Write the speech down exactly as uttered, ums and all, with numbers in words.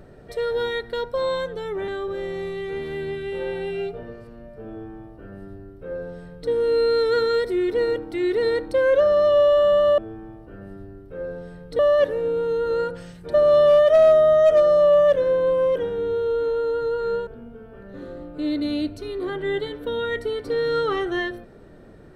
to work upon the railway. Do do do do do do do do do do. In eighteen forty-two I left